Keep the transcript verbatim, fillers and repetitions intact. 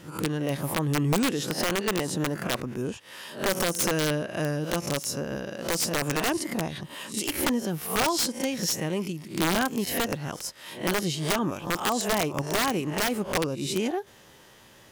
kunnen leggen van hun huurders, dat zijn ook de mensen met een krappe beurs, dat, dat, uh, uh, dat, dat, uh, dat ze daarvoor de ruimte krijgen. Dus ik vind het een valse tegenstelling die het klimaat niet verder helpt. En dat is jammer, want als wij ook daarin blijven polariseren,